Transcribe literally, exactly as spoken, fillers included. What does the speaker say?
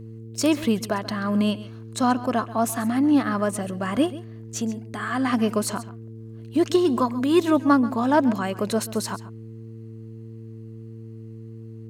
चाहिँ फ्रिजबाट आउने चर्को र असामान्य आवाजहरूबारे चिन्ता लागेको छ। यो केही गम्भीर रूपमा गलत भएको जस्तो छ।